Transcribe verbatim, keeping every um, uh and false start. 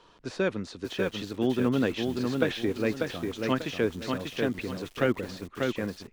The servants of the churches of all denominations, especially of later times, try to show themselves champions of progress and Christianity.